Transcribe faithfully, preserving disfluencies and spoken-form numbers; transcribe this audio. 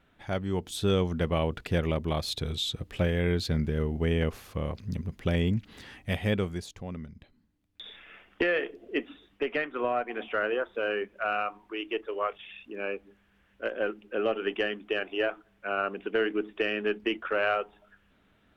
have you observed about Kerala Blasters uh, players and their way of uh, playing ahead of this tournament? Yeah, it's the game's alive in Australia, so um, we get to watch, you know, a, a lot of the games down here. Um, it's a very good standard, big crowds.